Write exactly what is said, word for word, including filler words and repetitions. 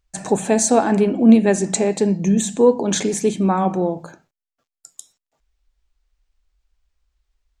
als Professor an den Universitäten Duisburg und schließlich Marburg.